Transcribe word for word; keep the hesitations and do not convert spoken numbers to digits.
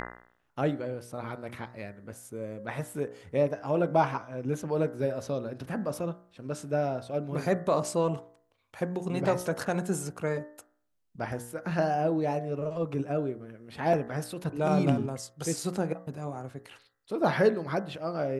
ايوه ايوه الصراحه عندك حق يعني، بس آه، بحس يعني هقول لك بقى حق. لسه بقول لك زي اصاله، انت بتحب اصاله؟ عشان بس ده سؤال مهم. بحب أصالة، بحب دي أغنيتها بحس، بتاعت خانة الذكريات. بحسها قوي يعني راجل قوي، مش عارف، بحس صوتها لا لا لا، تقيل. بس صوتها جامد أوي على فكرة. صوتها حلو محدش اه